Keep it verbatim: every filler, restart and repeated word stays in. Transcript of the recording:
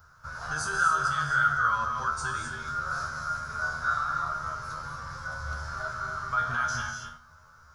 This is Alexandra after all, Port City. By connection.